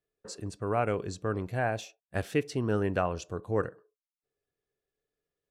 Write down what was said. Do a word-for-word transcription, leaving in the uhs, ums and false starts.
Inspirato is burning cash at fifteen million dollars per quarter.